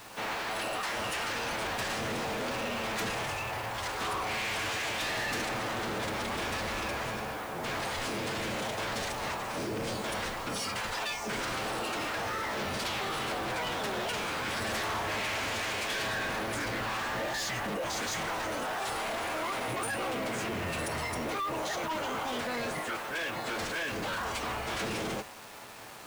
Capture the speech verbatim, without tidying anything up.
Defend, defend.